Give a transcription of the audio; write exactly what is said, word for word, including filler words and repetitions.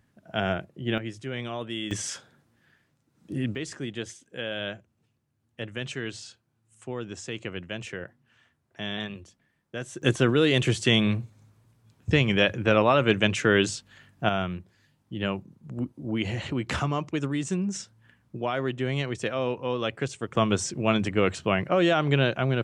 uh, you know, he's doing all these, basically just uh, adventures for the sake of adventure. And that's it's a really interesting thing that, that a lot of adventurers, um, you know, we we come up with reasons why we're doing it. We say, oh, oh, like Christopher Columbus wanted to go exploring. Oh yeah, I'm gonna I'm gonna